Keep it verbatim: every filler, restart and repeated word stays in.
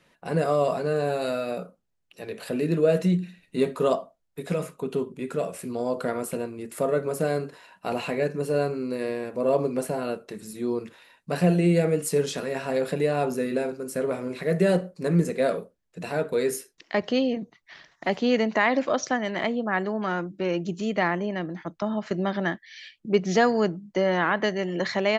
انا اه انا يعني بخليه دلوقتي يقرا يقرا في الكتب، يقرا في المواقع، مثلا يتفرج مثلا على حاجات، مثلا آه، برامج مثلا على التلفزيون. بخليه يعمل سيرش على اي حاجه، بخليه يلعب زي لعبه من سيربح، من الحاجات دي هتنمي ذكائه، فدي حاجه كويسه. أكيد. أكيد أنت عارف أصلا إن أي معلومة ب- جديدة علينا بنحطها في دماغنا بتزود عدد الخلايا